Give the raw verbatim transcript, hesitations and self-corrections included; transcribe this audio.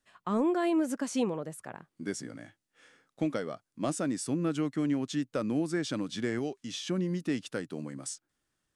案外難しいものですから。ですよね。今回はまさにそんな状況に陥った納税者の事例を一緒に見ていきたいと思います。